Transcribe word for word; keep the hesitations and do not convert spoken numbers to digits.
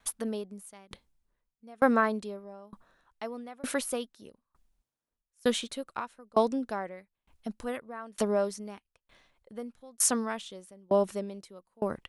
The maiden said, "Never mind, dear roe, I will never forsake you." So she took off her golden garter and put it round the roe's neck, then pulled some rushes and wove them into a cord.